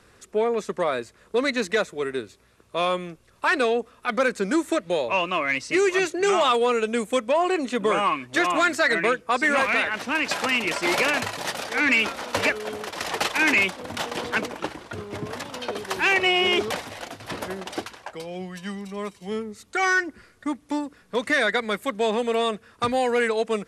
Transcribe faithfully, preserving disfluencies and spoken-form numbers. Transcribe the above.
Spoil a surprise. Let me just guess what it is. Um, I know. I bet it's a new football. Oh, no, Ernie. See, you just knew no. I wanted a new football, didn't you, Bert? Wrong, Just wrong, one second, Ernie. Bert. I'll be see, right no, back. Ernie, I'm trying to explain to you. See, you got Ernie. You got Ernie. I'm... Ernie! Go you Northwestern. Okay, I got my football helmet on. I'm all ready to open